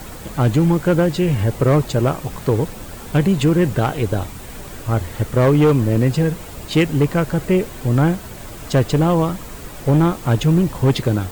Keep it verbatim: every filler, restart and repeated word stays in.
ᱟᱸᱡᱚᱢ ᱟᱠᱟᱫᱟ ᱡᱮ ᱦᱮᱯᱨᱟᱣ ᱪᱟᱞᱟᱜ ᱚᱠᱛᱚ ᱟᱹᱰᱤ ᱡᱳᱨᱮ ᱫᱟᱜ ᱮᱫᱟ ᱟᱨ ᱦᱮᱯᱨᱟᱣᱤᱭᱟᱹ ᱢᱮᱱᱮᱡᱟᱨ ᱪᱮᱫ ᱞᱮᱠᱟ ᱠᱟᱛᱮ ᱚᱱᱟ ᱪᱟᱪᱞᱟᱣᱼᱟ ᱚᱱᱟ ᱟᱸᱡᱚᱢᱤᱧ ᱠᱷᱚᱡ ᱠᱟᱱᱟ ᱾